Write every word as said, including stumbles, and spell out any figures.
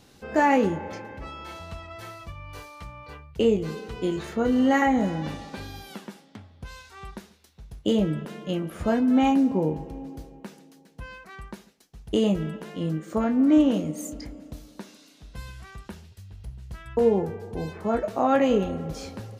kite. L, L for lion. M, M for mango. N, N for nest. O, O for orange.